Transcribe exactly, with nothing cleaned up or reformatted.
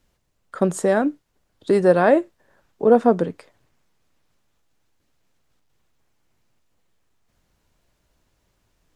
Konzern, Reederei oder Fabrik?